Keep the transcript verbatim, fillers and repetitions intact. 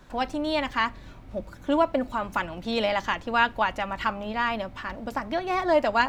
เพราะว่าที่นี่นะคะผมเรียกว่าเป็นความฝันของพี่เลยแหละค่ะที่ว่ากว่าจะมาทำนี้ได้เนี่ยผ่านอุปสรรคเยอะแยะเลยแต่ว่า